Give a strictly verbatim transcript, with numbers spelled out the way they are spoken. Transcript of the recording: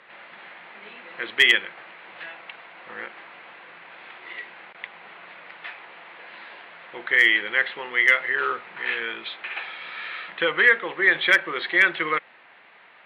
There's B in it. Alright. Okay, the next one we got here is to vehicles being checked with a scan tool.